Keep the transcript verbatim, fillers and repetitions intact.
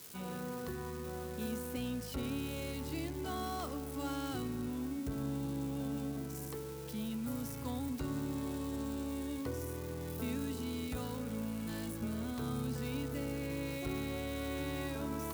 E sentir de novo a luz que nos conduz, fios de ouro nas mãos de Deus.